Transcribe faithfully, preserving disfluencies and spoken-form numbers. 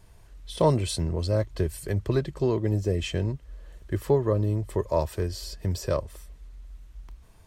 Saunderson was active in political organisation before running for office himself.